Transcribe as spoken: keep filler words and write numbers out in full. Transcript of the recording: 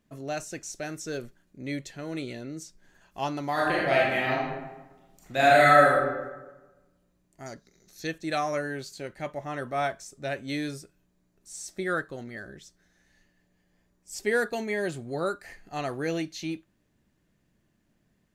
of less expensive Newtonians on the market right now that are uh, fifty dollars to a couple hundred bucks that use spherical mirrors. Spherical mirrors work on a really cheap